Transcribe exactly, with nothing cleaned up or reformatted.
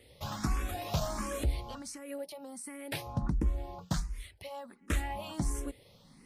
Let me show you what you're missing. Paradise.